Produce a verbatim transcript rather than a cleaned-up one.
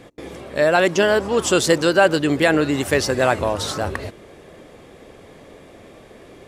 Eh, la Regione Abruzzo si è dotata di un piano di difesa della costa.